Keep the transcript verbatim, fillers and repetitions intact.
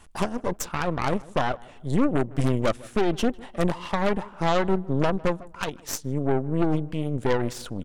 All the time I thought you were being a frigid and hard-hearted lump of ice. You were really being very sweet.